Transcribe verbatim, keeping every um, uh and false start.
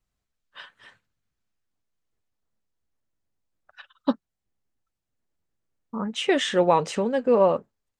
啊，确实，网球那个